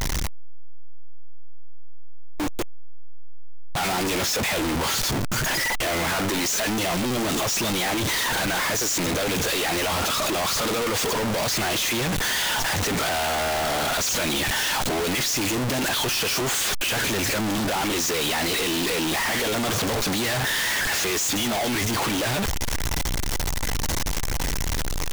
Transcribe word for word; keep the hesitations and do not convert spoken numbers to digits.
انا عندي نفس الحلم برضه. يعني حد بيسالني عموما اصلا، يعني انا حاسس ان دوله يعني لو هتخ... لو اختار دوله في اوروبا اصلا اعيش فيها هتبقى اسبانيا. ونفسي جدا اخش اشوف شكل الكامب نو ده عامل ازاي. يعني ال... الحاجه اللي انا ارتبطت بيها في سنين عمري دي كلها